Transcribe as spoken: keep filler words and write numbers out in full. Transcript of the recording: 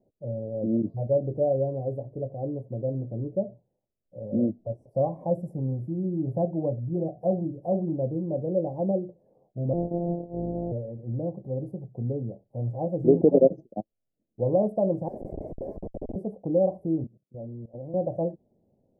آه، مم. المجال بتاعي يعني عايز احكي لك عنه في مجال ميكانيكا. آه، مم. بس بصراحة حاسس ان في فجوة كبيرة قوي قوي ما بين مجال العمل وما آه، اللي انا كنت بدرسه في الكلية، فمش عارف اشيل ليه كده الفجوة. بس؟ والله يا اسطى انا مش عارف بدرسه في الكلية راح فين. يعني انا هنا دخلت